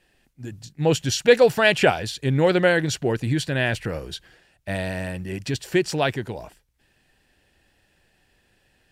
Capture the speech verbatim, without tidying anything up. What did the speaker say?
the most despicable franchise in North American sport, the Houston Astros, and it just fits like a glove.